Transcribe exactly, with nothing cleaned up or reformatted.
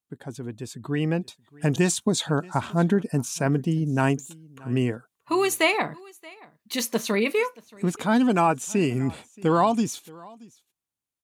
because of a disagreement, and this was her one hundred seventy-ninth premiere. Who was there? Just the three of you? It was kind of an odd scene. There were all these